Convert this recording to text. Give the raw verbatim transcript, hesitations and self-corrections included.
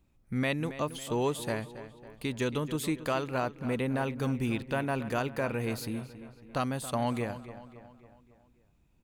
ਮੈਨੂੰ ਅਫ਼ਸੋਸ ਹੈ ਕਿ ਜਦੋਂ ਤੁਸੀਂ ਕੱਲ੍ਹ ਰਾਤ ਮੇਰੇ ਨਾਲ ਗੰਭੀਰਤਾ ਨਾਲ ਗੱਲ ਕਰ ਰਹੇ ਸੀ ਤਾਂ ਮੈਂ ਸੌਂ ਗਿਆ।